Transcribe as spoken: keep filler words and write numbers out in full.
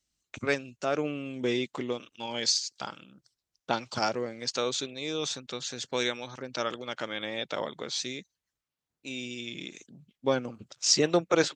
rentar un vehículo no es tan, tan caro en Estados Unidos, entonces podríamos rentar alguna camioneta o algo así. Y bueno, siendo un presupuesto